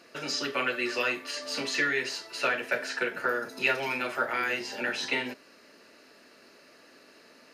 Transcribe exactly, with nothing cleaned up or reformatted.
Doesn't sleep under these lights. Some serious side effects could occur. Yellowing of her eyes and her skin.